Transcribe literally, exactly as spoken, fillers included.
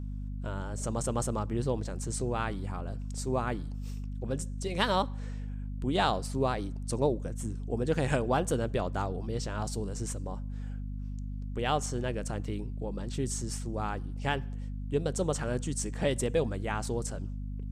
呃什么什么什么，比如说我们想吃苏阿姨好了，苏阿姨，我们你看哦，不要苏阿姨，总共五个字，我们就可以很完整的表达我们也想要说的是什么。不要吃那个餐厅，我们去吃苏阿姨。你看，原本这么长的句子可以直接被我们压缩成